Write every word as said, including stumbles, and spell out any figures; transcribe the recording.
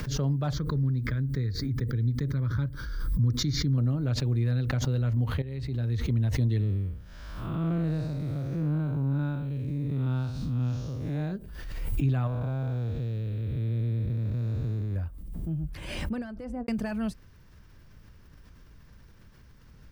son vasocomunicantes y te permite trabajar muchísimo, ¿no? La seguridad en el caso de las mujeres y la discriminación y el... y la... Bueno, antes de adentrarnos